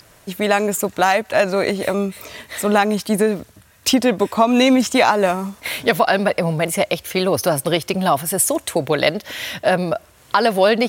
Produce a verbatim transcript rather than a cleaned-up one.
Wie lange es so bleibt, also ich, ähm, solange ich diese Titel bekomme, nehme ich die alle. Ja, vor allem, weil im Moment ist ja echt viel los. Du hast einen richtigen Lauf. Es ist so turbulent. Ähm, alle wollen dich.